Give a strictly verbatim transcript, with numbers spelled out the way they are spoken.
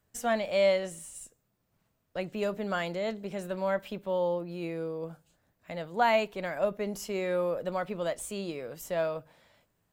This one is like be open-minded, because the more people you kind of like and are open to, the more people that see you. So